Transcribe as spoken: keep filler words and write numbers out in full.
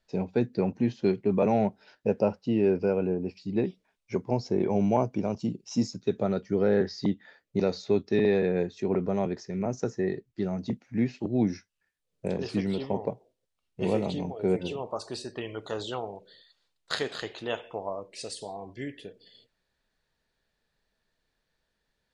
C'est en fait, en plus, euh, le ballon est parti euh, vers le- les filets. Je pense que c'est au moins penalty. Si c'était pas naturel, si il a sauté euh, sur le ballon avec ses mains, ça c'est penalty plus rouge, euh, si je me trompe Effectivement, pas. Voilà, effectivement, donc euh, effectivement, parce que c'était une occasion très très claire pour euh, que ça soit un but.